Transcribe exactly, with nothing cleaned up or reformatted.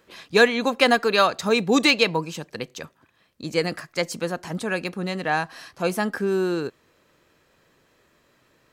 열일곱 개나 끓여 저희 모두에게 먹이셨더랬죠. 이제는 각자 집에서 단촐하게 보내느라 더 이상 그